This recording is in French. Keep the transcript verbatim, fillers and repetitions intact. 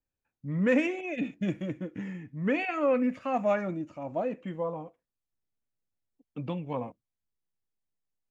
Mais, mais on y travaille, on y travaille, et puis voilà. Donc voilà.